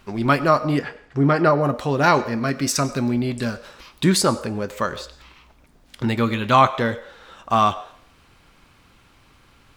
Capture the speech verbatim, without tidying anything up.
We might not need, we might not want to pull it out. It might be something we need to do something with first. And they go get a doctor. Uh,